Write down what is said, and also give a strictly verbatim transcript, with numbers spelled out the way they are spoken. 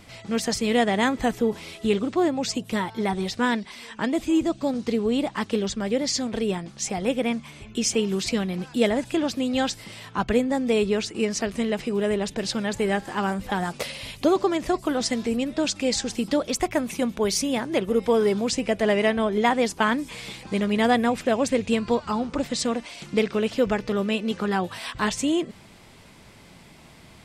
Nuestra Señora de Aránzazu y el grupo de música La Desván han decidido contribuir a que los mayores sonrían, se alegren y se ilusionen, y a la vez que los niños aprendan de ellos y ensalcen la figura de las personas de edad avanzada. Todo comenzó con los sentimientos que suscitó esta canción poesía del grupo de música talaverano La Desván, denominada Náufragos del Tiempo, a un profesor del Colegio Bartolomé Nicolau. Así